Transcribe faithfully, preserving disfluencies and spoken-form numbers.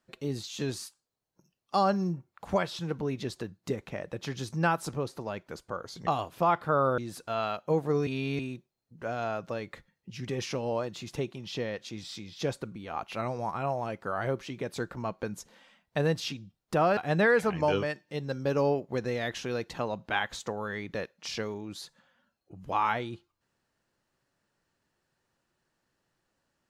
is just unquestionably just a dickhead, that you're just not supposed to like this person. Oh, fuck her. She's uh overly uh like judicial and she's taking shit. She's she's just a biatch. I don't want I don't like her. I hope she gets her comeuppance. And then she does. And there is a kind moment of. in the middle where they actually like tell a backstory that shows why